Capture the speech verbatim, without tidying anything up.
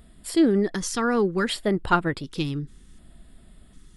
Soon a sorrow worse than poverty came.